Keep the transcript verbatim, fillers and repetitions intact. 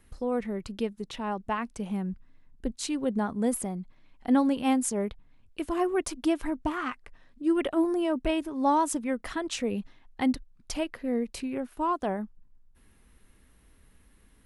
implored her to give the child back to him, but she would not listen, and only answered, "If I were to give her back, you would only obey the laws of your country and take her to your father."